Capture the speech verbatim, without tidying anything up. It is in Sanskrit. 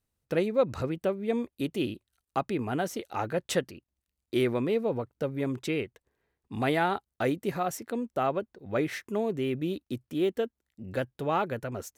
तत्रैव भवितव्यम् इति अपि मनसि आगच्छति । एवमेव वक्तव्यं चेत् मया ऐतिहासिकं तावत् वैष्णोदेवी इत्येतत् गत्वागतमस्ति ।